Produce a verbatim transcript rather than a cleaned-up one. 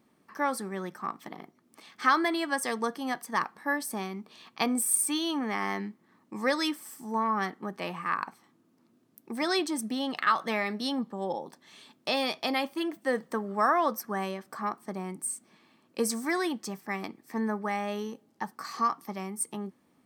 That girl's really confident. How many of us are looking up to that person and seeing them really flaunt what they have? Really just being out there and being bold. And, and I think the, the world's way of confidence is really different from the way of confidence in